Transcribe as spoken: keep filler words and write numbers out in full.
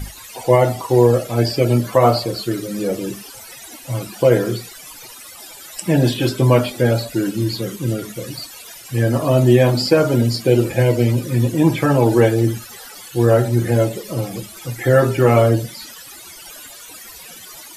quad-core i seven processor than the other uh, players, and it's just a much faster user interface. And on the M seven, instead of having an internal RAID where you have uh, a pair of drives